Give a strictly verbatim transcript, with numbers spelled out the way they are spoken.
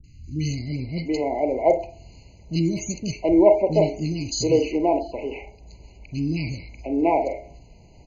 بها على العبد بها على العبد أن يوفقه أن يوفقه إلى الإيمان الصحيح النافع النافع